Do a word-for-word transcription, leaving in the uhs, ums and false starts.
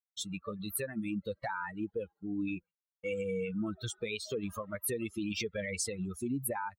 di condizionamento tali per cui eh, molto spesso l'informazione finisce per essere liofilizzata